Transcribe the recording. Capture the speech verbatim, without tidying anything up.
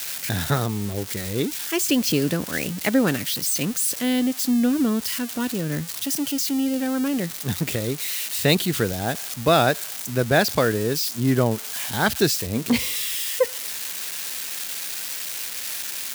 Um, okay. I stink too, don't worry. Everyone actually stinks, and it's normal to have body odor, just in case you needed a reminder. Okay, thank you for that. But the best part is you don't have to stink.